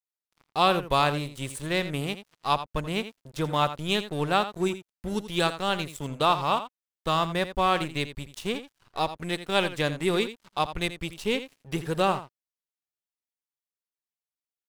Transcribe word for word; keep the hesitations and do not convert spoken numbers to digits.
हर बारी जिसलै में अपने जमातियें कोला कोई भूतिया क्हानी सुनदा हा तां में प्हाड़ी दे पिच्छें अपने घर जंदे होई अपने पिच्छें दिखदा।